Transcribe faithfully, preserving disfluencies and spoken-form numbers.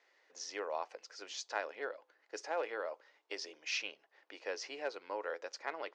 zero offense because it was just Tyler Herro. Because Tyler Herro is a machine because he has a motor that's kind of like